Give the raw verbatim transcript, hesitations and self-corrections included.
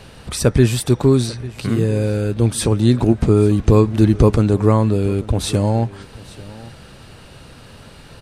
qui s'appelait Juste Cause, qui est euh, donc sur Lille, groupe euh, hip-hop, de l'hip-hop underground euh, conscient.